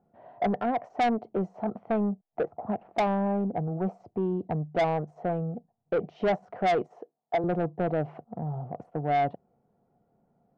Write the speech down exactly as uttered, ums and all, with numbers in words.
An accent is something that's quite fine and wispy and dancing. It just creates a little bit of, oh, what's the word?